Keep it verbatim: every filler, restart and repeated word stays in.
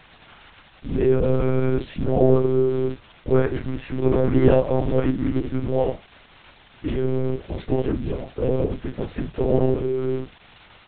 Mais euh, sinon, euh, ouais, je me suis vraiment mis à un mois et demi, deux mois. Et euh, franchement, j'aime bien. Ça fait passer le temps. Euh,